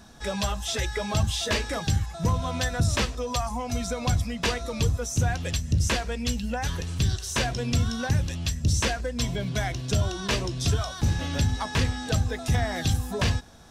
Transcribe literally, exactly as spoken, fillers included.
'em up, shake 'em up, shake 'em. Roll 'em in a circle of homies and watch me break 'em with a seven, seven eleven, seven eleven, seven even back door, little Joe. I picked up the cash flow.